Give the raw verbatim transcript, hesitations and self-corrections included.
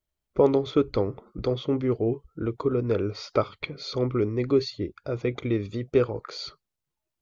Pendant ce temps, dans son bureau, le colonel Stark semble négocier avec les Viperox.